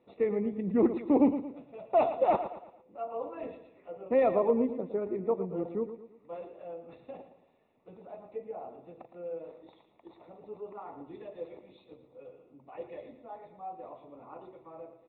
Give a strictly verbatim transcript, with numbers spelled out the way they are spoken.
stellen wir nicht in YouTube. Na, warum nicht? Also, naja, warum nicht? Dann stellen wir es eben doch in YouTube. Weil, ähm, das ist einfach genial. Das ist, äh, ich, ich kann es so sagen. Jeder, der wirklich äh, ein Biker ist, sage ich mal, der auch schon mal eine Harley gefahren hat,